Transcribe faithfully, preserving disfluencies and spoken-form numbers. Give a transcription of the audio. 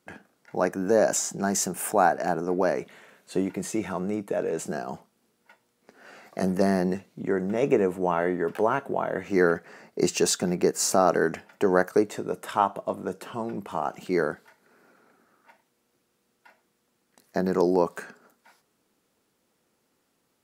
like this, nice and flat out of the way. So you can see how neat that is now. And then your negative wire, your black wire here, is just going to get soldered directly to the top of the tone pot here. And it'll look